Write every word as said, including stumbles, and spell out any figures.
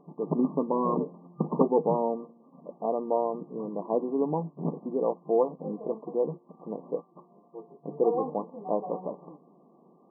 the pollution bomb, the cobalt bomb, the atom bomb, and the hydrogen bomb. If you get all four and you put them together, it connects up. Instead of just one. That's okay.